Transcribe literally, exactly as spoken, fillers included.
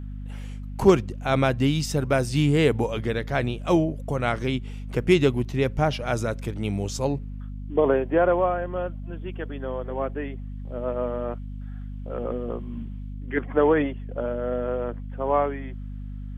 کورد ئامادەیی سەربازی هەیە بۆ ئەگەرەکانی ئەو قۆناغی کە پێی دەگوترێ پاش ئازادکردنی مووسڵ؟ بەڵێ دیارەوە ئێمە نزیکە بینەوە لەوادەی گرتنەوەی تەواوی